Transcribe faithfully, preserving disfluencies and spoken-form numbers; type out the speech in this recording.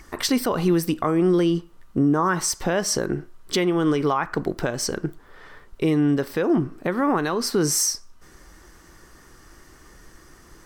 I actually thought he was the only nice person, genuinely likable person in the film. Everyone else was